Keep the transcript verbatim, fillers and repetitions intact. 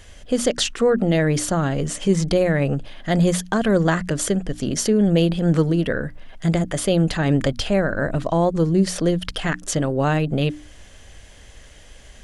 His extraordinary size, his daring, and his utter lack of sympathy soon made him the leader, and at the same time the terror of all the loose-lived cats in a wide neighborhood.